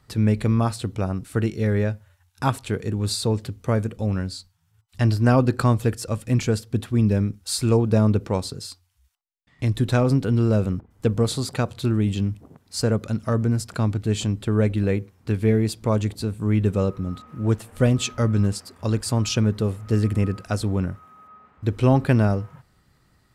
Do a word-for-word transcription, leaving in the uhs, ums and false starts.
to make a master plan for the area after it was sold to private owners, and now the conflicts of interest between them slowed down the process. In two thousand eleven, the Brussels Capital Region set up an urbanist competition to regulate the various projects of redevelopment, with French urbanist Alexandre Chemetov designated as a winner. The Plan Canal,